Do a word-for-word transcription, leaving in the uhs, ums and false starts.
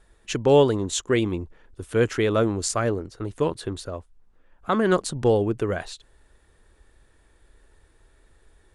bawling and screaming, the fir tree alone was silent, and he thought to himself, "Am I not to bawl with the rest?"